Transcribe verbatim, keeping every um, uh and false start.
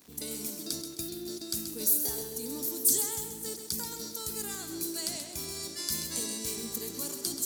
Quest'attimo fuggente tanto grande, e mentre guardo